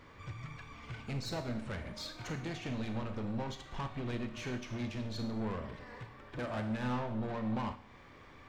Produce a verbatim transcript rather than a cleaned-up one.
In southern France, traditionally one of the most populated church regions in the world, there are now more mosques